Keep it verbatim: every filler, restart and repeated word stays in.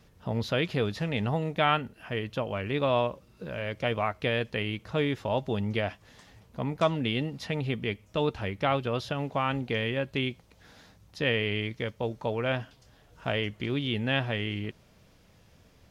洪水橋青年空間係作為呢、這個誒、呃、計劃嘅地區夥伴嘅。咁今年青協亦都提交咗相關嘅一啲即係嘅報告呢，係表現呢係